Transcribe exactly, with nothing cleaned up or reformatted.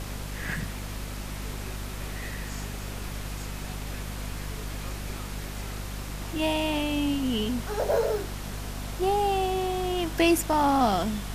Yay! Yay! Baseball!